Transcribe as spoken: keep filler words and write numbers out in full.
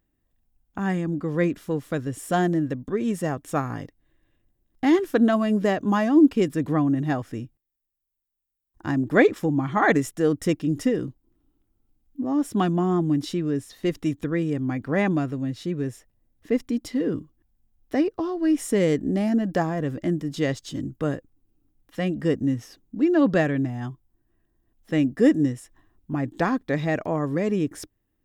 I am grateful for the sun and the breeze outside, and for knowing that my own kids are grown and healthy. I'm grateful my heart is still ticking too. Lost my mom when she was fifty-three and my grandmother when she was fifty-two. They always said Nana died of indigestion, but thank goodness we know better now. Thank goodness my doctor had already explained